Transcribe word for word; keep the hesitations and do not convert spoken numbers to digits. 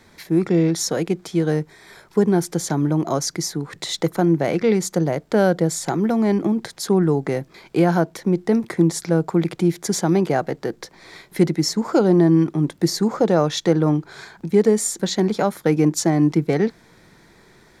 Vögel, Säugetiere wurden aus der Sammlung ausgesucht. Stefan Weigl ist der Leiter der Sammlungen und Zoologe. Er hat mit dem Künstlerkollektiv zusammengearbeitet. Für die Besucherinnen und Besucher der Ausstellung wird es wahrscheinlich aufregend sein, die Welt